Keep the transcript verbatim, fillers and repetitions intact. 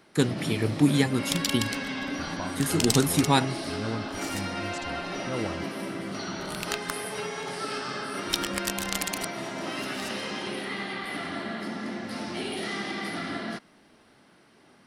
跟别人不一样的决定，就是我很喜欢。